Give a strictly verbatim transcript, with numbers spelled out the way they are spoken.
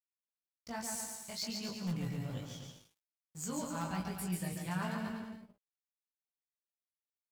Das erschien ihr ungehörig. So arbeitet sie seit Jahren